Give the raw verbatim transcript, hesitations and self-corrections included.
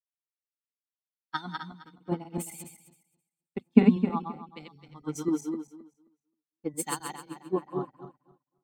Amo per quella che sei, perché ogni notte, in modo solo pensare al tuo corpo,